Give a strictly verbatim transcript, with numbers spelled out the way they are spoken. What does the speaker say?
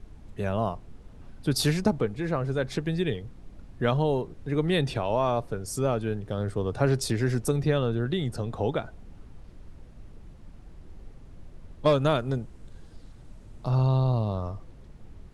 扁了，就其实它本质上是在吃冰激凌，然后这个面条啊、粉丝啊，就是你刚才说的，它是其实是增添了就是另一层口感。哦，那那啊，